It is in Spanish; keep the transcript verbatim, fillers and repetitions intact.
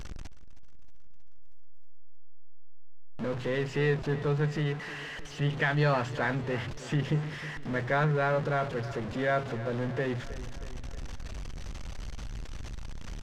Ok, sí, sí, entonces sí, sí cambia bastante. Sí, me acabas de dar otra perspectiva totalmente diferente.